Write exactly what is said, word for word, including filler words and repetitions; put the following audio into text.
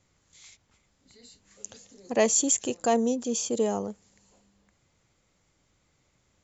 российские комедии сериалы